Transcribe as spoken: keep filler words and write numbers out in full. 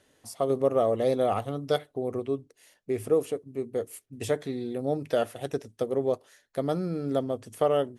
أصحابي بره أو العيلة، عشان الضحك والردود بيفرقوا بش- ب- ب- بشكل ممتع في حتة التجربة. كمان لما بتتفرج